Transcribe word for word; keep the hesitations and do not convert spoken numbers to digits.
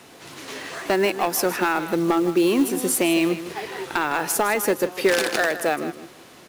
Then they also have the mung beans. It's the same uh, size, so it's a pure, or it's um,